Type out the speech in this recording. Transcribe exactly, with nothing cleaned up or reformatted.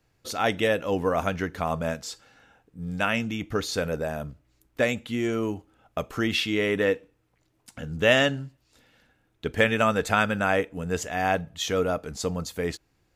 I get over one hundred comments. ninety percent of them, thank you, appreciate it. And then, depending on the time of night when this ad showed up in someone's face,